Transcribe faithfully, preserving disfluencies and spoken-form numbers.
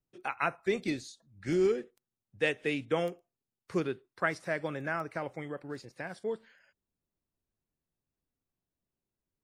I think it's good that they don't put a price tag on it now, the California Reparations Task Force.